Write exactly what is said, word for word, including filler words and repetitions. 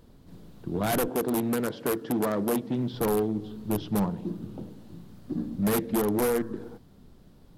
to adequately minister to our waiting souls this morning. Make your word